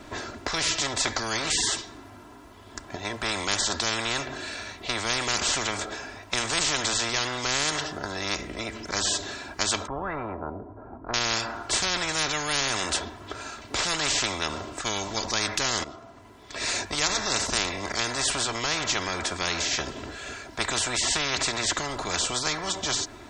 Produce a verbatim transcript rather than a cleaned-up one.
pushed into Greece, and him being Macedonian, he very much sort of envisioned as a young man, and he, he, as, as a boy even, uh, turning that around, punishing them for what they'd done. The other thing, and this was a major motivation, because we see it in his conquest, was that he wasn't just